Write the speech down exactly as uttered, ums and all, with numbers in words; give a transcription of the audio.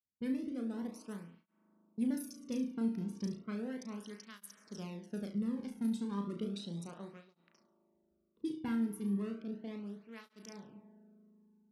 There may be a lot of strife. You must stay focused and prioritize your tasks today so that no essential obligations are overlooked. Keep balancing work and family throughout the day.